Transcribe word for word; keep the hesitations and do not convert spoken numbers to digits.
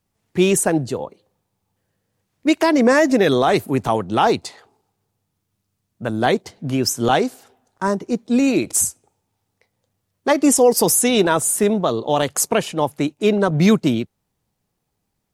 peace and joy. We can't imagine a life without light. The light gives life and it leads. Light is also seen as symbol or expression of the inner beauty.